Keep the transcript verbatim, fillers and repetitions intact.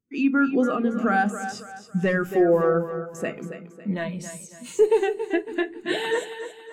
Ebert was unimpressed, therefore, same. Nice.